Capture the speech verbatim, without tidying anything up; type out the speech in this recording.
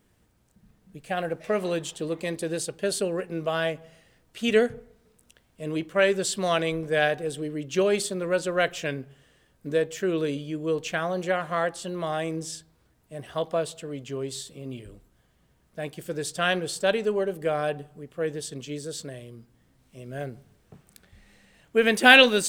We count it a privilege to look into this epistle written by Peter, and we pray this morning that as we rejoice in the resurrection, that truly you will challenge our hearts and minds and help us to rejoice in you. Thank you for this time to study the Word of God. We pray this in Jesus' name. Amen. We've entitled this